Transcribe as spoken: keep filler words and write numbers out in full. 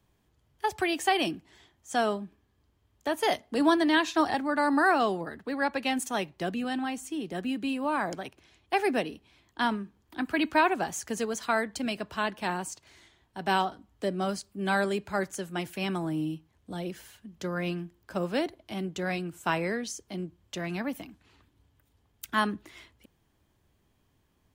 That's pretty exciting. So that's it. We won the National Edward R. Murrow Award. We were up against like W N Y C, W B U R, like everybody. Um, I'm pretty proud of us because it was hard to make a podcast about the most gnarly parts of my family life during COVID and during fires and during everything. Um,